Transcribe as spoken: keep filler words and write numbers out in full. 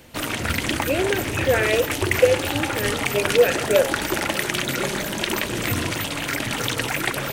You must try shaking hands when you are close.